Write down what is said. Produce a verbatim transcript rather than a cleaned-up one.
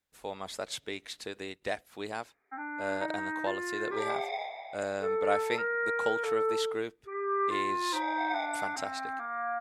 foremost, that speaks to the depth we have uh, and the quality that we have. Um, but I think the culture of this group is fantastic.